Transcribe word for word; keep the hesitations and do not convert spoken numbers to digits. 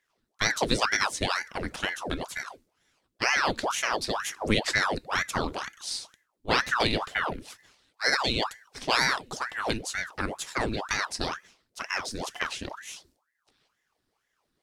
Activity and accountability. Our consultants reach out and told us, what are you proof? Elliot, cloud, comprehensive, and tell me about it to answer these questions.